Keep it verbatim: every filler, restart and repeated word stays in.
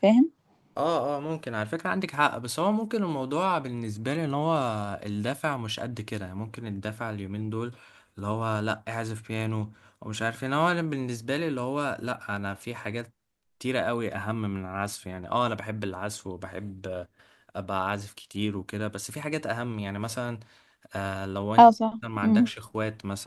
فاهم؟ اه اه ممكن، على فكرة عندك حق، بس هو ممكن الموضوع بالنسبة لي ان هو الدافع مش قد كده يعني. ممكن الدافع اليومين دول اللي هو لا اعزف بيانو ومش عارف ايه. إن هو أنا بالنسبة لي اللي هو لا، انا في حاجات كتيرة قوي اهم من العزف يعني. اه انا بحب العزف وبحب ابقى عازف كتير وكده، بس في حاجات اهم يعني. مثلا آه لو اه انت صح. ما امم عندكش اخوات مثلا